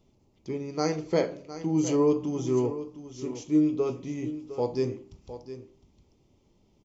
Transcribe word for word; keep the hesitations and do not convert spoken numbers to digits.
twenty nine Feb two zero two zero, sixteen thirty fourteen